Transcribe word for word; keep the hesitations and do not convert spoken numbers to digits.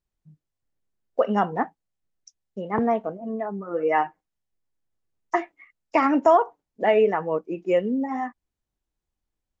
quậy ngầm đó, thì năm nay có nên ờ, mời à, à, càng tốt. Đây là một ý kiến à,